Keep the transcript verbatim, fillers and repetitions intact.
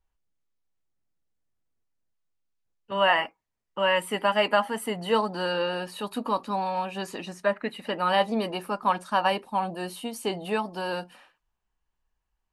Ouais, ouais, c'est pareil. Parfois, c'est dur de, surtout quand on, je sais, je sais pas ce que tu fais dans la vie, mais des fois, quand le travail prend le dessus, c'est dur de